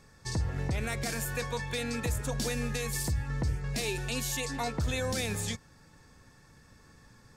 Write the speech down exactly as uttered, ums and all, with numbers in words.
And I gotta step up in this to win this. Hey, ain't shit on clearance. You